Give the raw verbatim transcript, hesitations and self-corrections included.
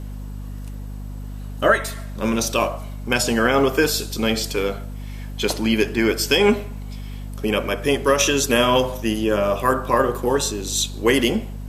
Alright, I'm going to stop messing around with this. It's nice to just leave it do its thing. Clean up my paint brushes. Now the uh, hard part, of course, is waiting.